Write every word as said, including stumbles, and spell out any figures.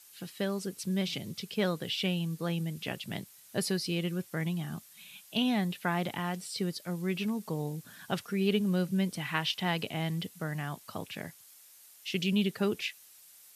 fulfills its mission to kill the shame, blame, and judgment associated with burning out, and Fried adds to its original goal of creating a movement to hashtag end burnout culture. Should you need a coach?